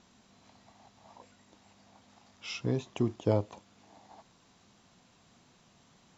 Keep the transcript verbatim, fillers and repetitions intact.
шесть утят